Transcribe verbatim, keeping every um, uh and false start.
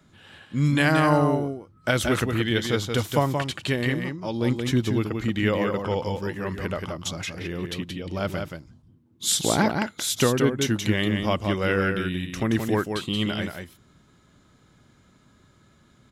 Now, now as, as Wikipedia, Wikipedia says, defunct game, game, a link, a link to the Wikipedia, Wikipedia article over at yourunpay.com slash A O T T eleven. Slack started, started to gain popularity twenty fourteen, I